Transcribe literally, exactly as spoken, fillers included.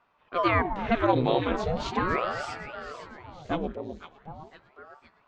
There are pivotal moments in stories that will